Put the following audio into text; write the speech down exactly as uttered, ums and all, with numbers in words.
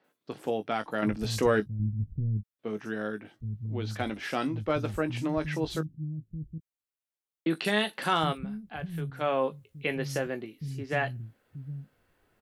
the full background of the story. Baudrillard was kind of shunned by the French intellectual circle. You can't come at Foucault in the seventies. He's at